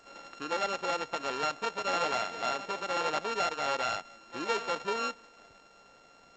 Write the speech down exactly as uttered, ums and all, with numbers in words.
Si le gana se va a destacar. Lanzó fuera de la bola. Lanzó fuera de la bola. Muy larga ahora. Leighton Smith.